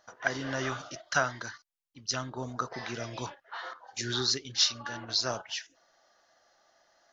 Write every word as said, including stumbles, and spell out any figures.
ari nayo itanga ibyangombwa kugira ngo byuzuze inshingano zabyo